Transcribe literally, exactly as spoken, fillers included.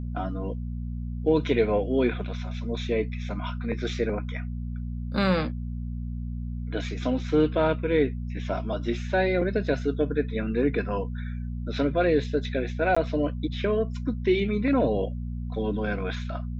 あの、多ければ多いほどさ、その試合ってさ、まあ、白熱してるわけやん。うん。だし、そのスーパープレイってさ、まあ実際俺たちはスーパープレイって呼んでるけど、そのバレーの人たちからしたら、その意表を作って意味での行動やろうしさ。